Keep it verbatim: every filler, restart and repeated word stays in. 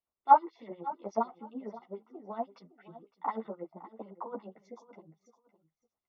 Functioning is often used with white tree algorithm encoding systems.